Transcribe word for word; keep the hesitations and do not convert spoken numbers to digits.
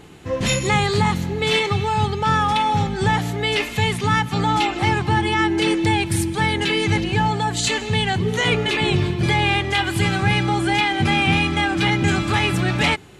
Now you left me in a world of my own, left me to face life alone. Everybody I meet, they explain to me that your love shouldn't mean a thing to me. They ain't never seen the rainbow's end, and they ain't never been to the place we've been.